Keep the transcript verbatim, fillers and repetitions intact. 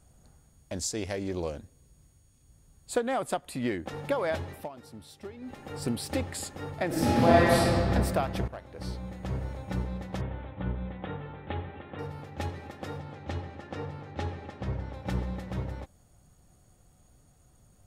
and see how you learn. So now it's up to you. Go out, find some string, some sticks and some clamps and start your practice.